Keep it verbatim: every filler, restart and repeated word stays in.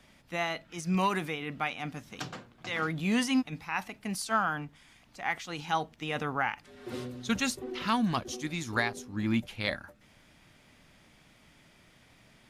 that is motivated by empathy. They're using empathic concern to actually help the other rat. So just how much do these rats really care?